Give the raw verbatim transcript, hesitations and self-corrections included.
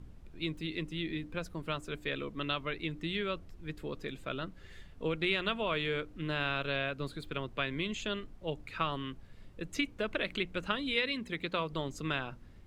intervju, intervju, presskonferenser är fel ord, men han var intervjuad vid två tillfällen. Och det ena var ju när de skulle spela mot Bayern München och han tittar på det klippet. Han ger intrycket av någon som är